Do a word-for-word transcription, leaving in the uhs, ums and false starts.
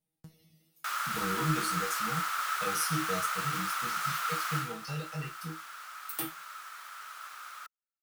Dans le hall de ce bâtiment a aussi été installé le dispositif expérimental Alecto.